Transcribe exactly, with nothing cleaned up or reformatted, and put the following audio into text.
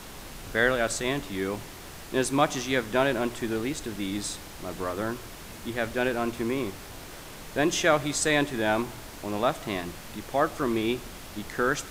Verily I say unto you, inasmuch as ye have done it unto the least of these, my brethren, ye have done it unto me. Then shall he say unto them on the left hand, Depart from me, ye cursed,